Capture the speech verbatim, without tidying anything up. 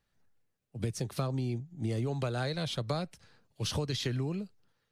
או בעצם כבר מ- מהיום בלילה, שבת, ראש חודש אלול,